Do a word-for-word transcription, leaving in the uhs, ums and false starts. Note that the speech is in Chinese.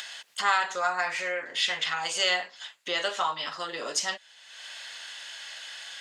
它主要还是审查一些别的方面和旅游签。